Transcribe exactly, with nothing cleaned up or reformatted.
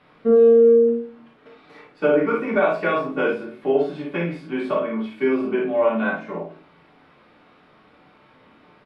So the good thing about skeleton thirds is it forces your fingers to do something which feels a bit more unnatural.